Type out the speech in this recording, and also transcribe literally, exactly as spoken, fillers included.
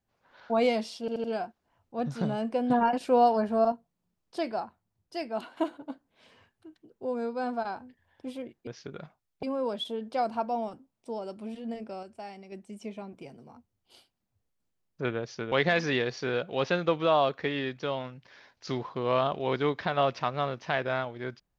我也是，我只能跟他说，我说这个这个，我没有办法，就是是的。因为我是叫他帮我做的，不是那个在那个机器上点的嘛。是的，是的，我一开始也是，我甚至都不知道可以这种组合，我就看到墙上的菜单，我就